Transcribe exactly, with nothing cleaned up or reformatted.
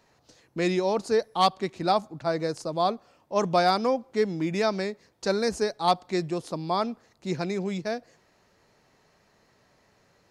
मेरी ओर से आपके खिलाफ उठाए गए सवाल और बयानों के मीडिया में चलने से आपके जो सम्मान की हानि हुई है